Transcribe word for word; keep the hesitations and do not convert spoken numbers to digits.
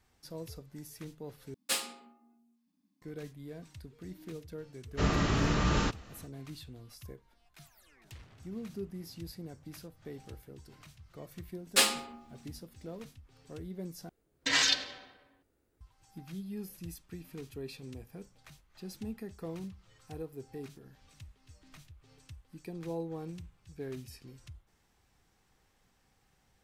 results of this simple filter. Good idea to pre-filter the dirty as an additional step. You will do this using a piece of paper filter, coffee filter, a piece of cloth, or even some. If you use this pre-filtration method, just make a cone out of the paper. You can roll one very easily.